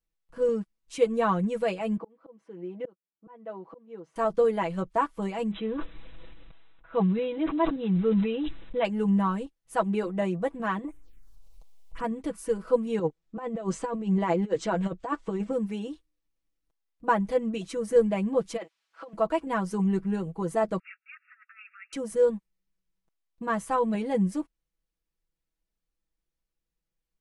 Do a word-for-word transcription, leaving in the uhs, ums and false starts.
Hừ, chuyện nhỏ như vậy anh cũng không xử lý được, ban đầu không hiểu sao tôi lại hợp tác với anh chứ. Khổng Uy liếc mắt nhìn Vương Vĩ, lạnh lùng nói, giọng điệu đầy bất mãn. Hắn thực sự không hiểu, ban đầu sao mình lại lựa chọn hợp tác với Vương Vĩ. Bản thân bị Chu Dương đánh một trận, không có cách nào dùng lực lượng của gia tộc Chu Dương. Mà sau mấy lần giúp